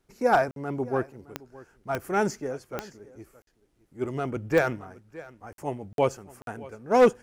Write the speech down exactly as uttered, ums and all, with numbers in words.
Yeah, I remember yeah, working I remember with working my friends here, especially if you remember Dan, my, my former boss and friend, Dan Rose.